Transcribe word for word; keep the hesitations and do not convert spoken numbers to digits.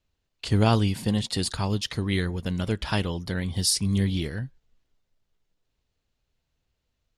Kiraly finished his college career with another title during his senior year.